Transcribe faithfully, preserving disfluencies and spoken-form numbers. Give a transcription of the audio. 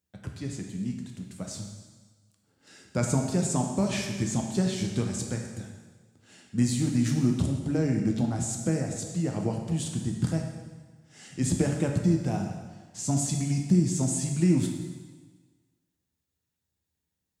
Chaque pièce est unique de toute façon. T'as cent pièces en poche ou t'es cent pièces, je te respecte. Mes yeux déjouent le trompe-l'œil de ton aspect, aspire à voir plus que tes traits. Espère capter ta sensibilité, sensiblée au...